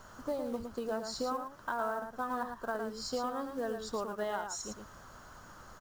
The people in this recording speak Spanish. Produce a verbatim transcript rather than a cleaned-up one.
de investigación abarcan las tradiciones del sur de Asia.